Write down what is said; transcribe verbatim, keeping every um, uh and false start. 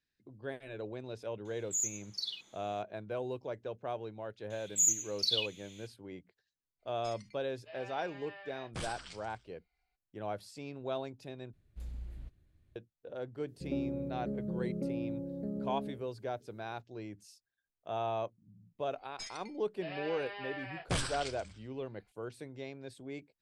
granted, a winless El Dorado team, uh, and they'll look like they'll probably march ahead and beat Rose Hill again this week. Uh, but as as I look down that bracket, you know, I've seen Wellington and a good team, not a great team. Coffeyville's got some athletes, uh, but I, I'm looking more at maybe who comes out of that Bueller-McPherson game this week.